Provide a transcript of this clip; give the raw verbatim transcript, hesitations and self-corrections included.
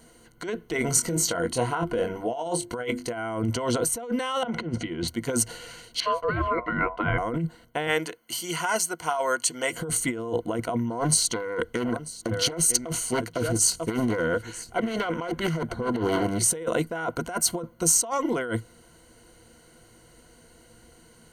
good things can start to happen. Walls break down, doors open. So now I'm confused because she's down, and he has the power to make her feel like a monster in monster just in a flick of his finger. I mean, that might be hyperbole when you say it like that, but that's what the song lyric